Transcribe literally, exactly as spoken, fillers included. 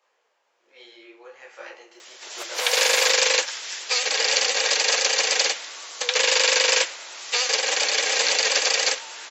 we won't have an identity to put up.